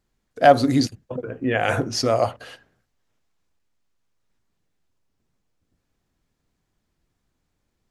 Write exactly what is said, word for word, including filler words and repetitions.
Absolutely. He's, yeah. So,